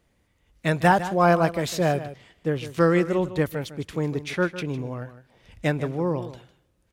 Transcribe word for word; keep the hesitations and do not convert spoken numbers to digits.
And that's why, like I said, there's very little difference between the church anymore and the world.